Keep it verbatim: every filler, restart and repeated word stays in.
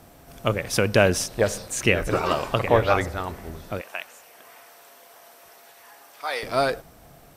Okay, so it does yes. scale yeah, to that level. Okay, that example. Okay, thanks. Hi. Uh,